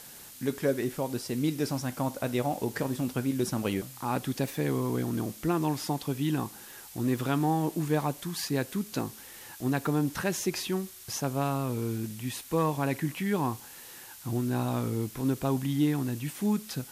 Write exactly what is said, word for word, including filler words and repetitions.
Le club est fort de ses mille deux cent cinquante adhérents au cœur du centre-ville de Saint-Brieuc. Ah, tout à fait, ouais, ouais, on est en plein dans le centre-ville. On est vraiment ouvert à tous et à toutes. On a quand même treize sections. Ça va euh, du sport à la culture. On a, euh, pour ne pas oublier, on a du foot,